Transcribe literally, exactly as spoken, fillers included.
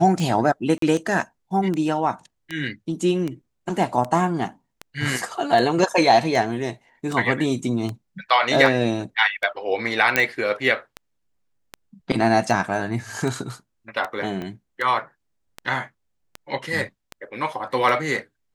ห้องแถวแบบเล็กๆอ่ะห้องเดียวอ่ะอืมจริงๆตั้งแต่ก่อตั้งอ่ะ อืม ก็หลายแล้วมันก็ขยายขยายไปเรื่อยคือของเขาดีจริงไงตอนเออนี้ใหญ่ใหญ่แบบโอ้โหมีร้านในเครือเพียบเป็นอาณาจักรแล้วเนี่ย มาจาก เลเออยยอดอ่ะโอเคเดี๋ยวผมต้องขอตัวแล้วพี่